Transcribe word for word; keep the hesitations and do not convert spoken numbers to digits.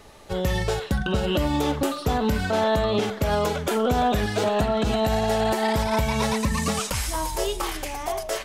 menunggu sampai kau pulang sayang.